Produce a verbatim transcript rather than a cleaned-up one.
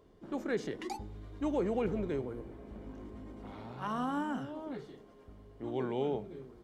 요 프레쉬. 요거 요걸 흔든 거 요거 요거. 아. 프레쉬. 요걸로.